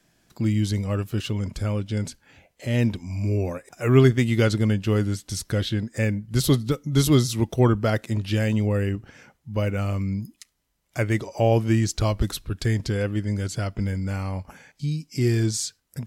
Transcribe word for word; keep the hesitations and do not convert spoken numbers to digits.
using artificial intelligence, and more. I really think you guys are going to enjoy this discussion. And this was this was recorded back in January, but um, I think all these topics pertain to everything that's happening now. He is a